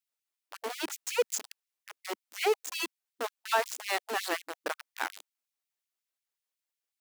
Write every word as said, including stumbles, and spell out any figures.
mieć dzieci. Dzieci to właśnie narzędzie zdrowia.